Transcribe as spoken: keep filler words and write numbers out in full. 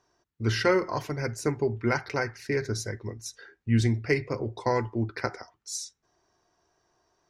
The show often had simple black-light theatre segments using paper or cardboard cutouts.